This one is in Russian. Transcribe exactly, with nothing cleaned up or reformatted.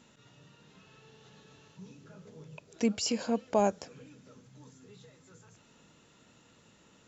ты психопат